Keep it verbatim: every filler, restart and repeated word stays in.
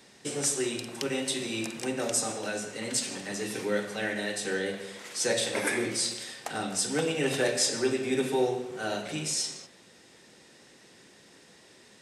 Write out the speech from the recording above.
Seamlessly put into the wind ensemble as an instrument, as if it were a clarinet or a section of flutes. Um, some really neat effects, a really beautiful uh, piece.